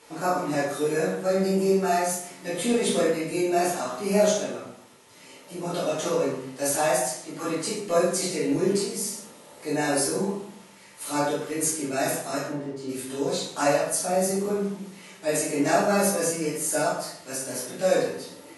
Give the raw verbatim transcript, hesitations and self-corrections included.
Herr und Herr Kröhe wollen den Genmais, natürlich wollen den Genmais auch die Hersteller. Die Moderatorin, das heißt, die Politik beugt sich den Multis, genauso. Frau Dobrinski-Weiß atmete tief durch, eiert zwei Sekunden, weil sie genau weiß, was sie jetzt sagt, was das bedeutet.